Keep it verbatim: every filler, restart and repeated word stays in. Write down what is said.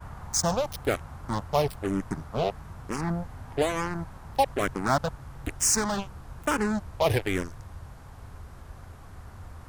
Select it to a place where you can walk, run, climb, hop like a rabbit, get silly, funny, whatever you